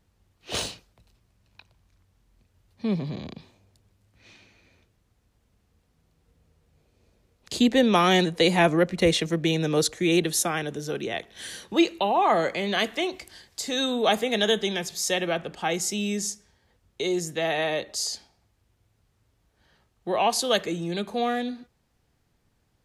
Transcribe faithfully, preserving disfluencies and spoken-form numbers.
Keep in mind that they have a reputation for being the most creative sign of the zodiac. We are. And I think, too, I think another thing that's said about the Pisces is that we're also like a unicorn.